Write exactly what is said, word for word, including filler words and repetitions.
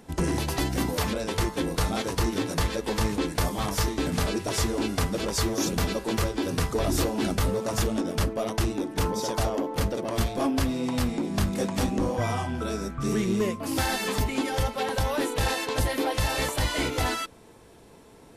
Tengo hambre de ti, tengo ganas de ti, de tenerte conmigo en cama así, en mi habitación, en depresión, soñando con verte en mi corazón, cantando canciones de amor para ti, el tiempo se acaba, ponte para mí, para mí, que tengo hambre de ti. Remix.